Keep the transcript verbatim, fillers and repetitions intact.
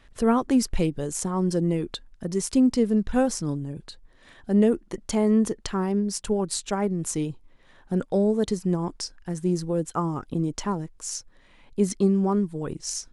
Throughout these papers sounds a note, a distinctive and personal note, a note that tends at times towards stridency, and all that is not, as these words are in italics, is in one voice,